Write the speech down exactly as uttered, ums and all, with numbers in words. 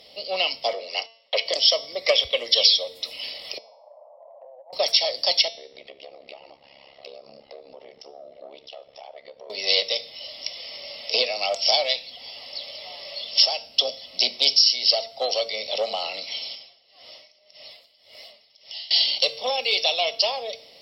una per una, perché non so mica se quello già sotto. Caccia, caccia, piano piano, e un po' morire giù, qui altare, che voi vedete, era un altare fatto di pezzi sarcofagi romani. E poi dall'altare